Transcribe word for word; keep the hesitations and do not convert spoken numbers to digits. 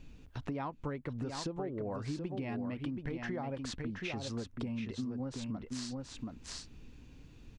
At the outbreak of the, the Civil War, the he, Civil began War he began making patriotic making speeches patriotic that gained enlistments. enlistments.